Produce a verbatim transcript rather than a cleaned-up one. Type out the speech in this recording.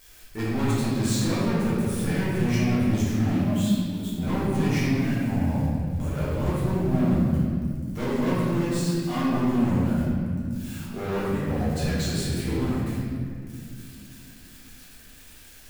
It was to discover that the fair vision of his dreams was no vision at all, but a lovely woman, the loveliest on the Luna, or in all Texas if you like.